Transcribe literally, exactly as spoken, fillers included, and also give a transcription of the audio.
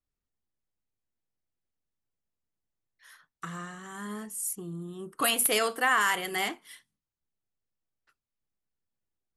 Ah, sim. Conhecer outra área, né?